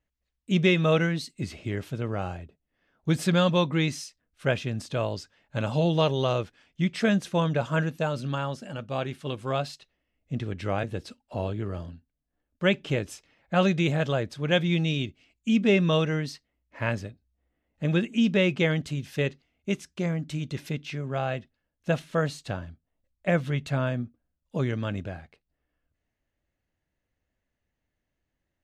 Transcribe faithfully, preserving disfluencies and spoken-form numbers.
eBay Motors is here for the ride. With some elbow grease, fresh installs, and a whole lot of love, you transformed one hundred thousand miles and a body full of rust into a drive that's all your own. Brake kits, L E D headlights, whatever you need, eBay Motors has it. And with eBay Guaranteed Fit, it's guaranteed to fit your ride the first time, every time, or your money back.